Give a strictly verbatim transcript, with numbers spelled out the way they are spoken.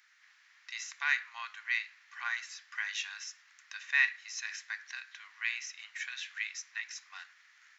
Despite moderate price pressures, the Fed is expected to raise interest rates next month.